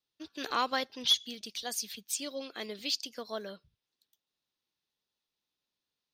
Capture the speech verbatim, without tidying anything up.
In Quantenarbeiten spielt die Klassifizierung eine wichtige Rolle.